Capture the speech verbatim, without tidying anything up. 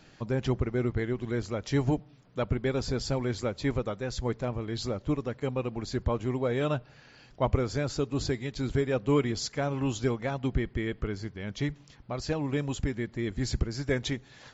Durante o primeiro período legislativo da primeira sessão legislativa da décima oitava legislatura da Câmara Municipal de Uruguaiana, com a presença dos seguintes vereadores: Carlos Delgado, P P, presidente; Marcelo Lemos, P D T, vice-presidente;